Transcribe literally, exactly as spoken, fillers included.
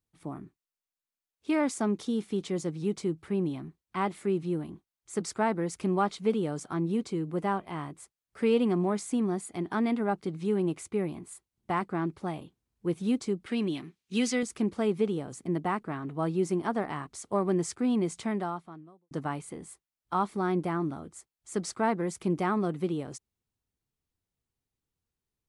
platform. Here are some key features of YouTube Premium: ad-free viewing. Subscribers can watch videos on YouTube without ads, creating a more seamless and uninterrupted viewing experience. Background play. With YouTube Premium, users can play videos in the background while using other apps or when the screen is turned off on mobile devices. Offline downloads. Subscribers can download videos